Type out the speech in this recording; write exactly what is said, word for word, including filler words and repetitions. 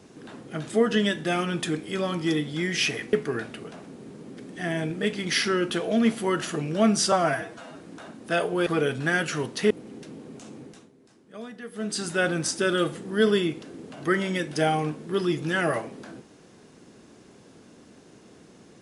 I'm forging it down into an elongated U shape, taper into it, and making sure to only forge from one side. That way, put a natural taper. The only difference is that instead of really bringing it down really narrow,